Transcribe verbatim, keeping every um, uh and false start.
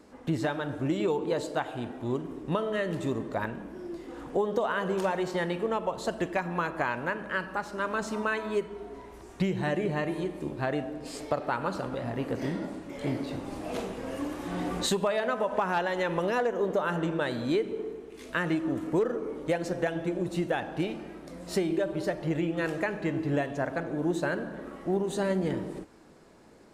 di zaman beliau yastahibun, menganjurkan untuk ahli warisnya niku napa sedekah makanan atas nama si mayit di hari-hari itu, hari pertama sampai hari ketujuh, supaya napa pahalanya mengalir untuk ahli mayit, ahli kubur yang sedang diuji tadi, sehingga bisa diringankan dan dilancarkan urusan urusannya.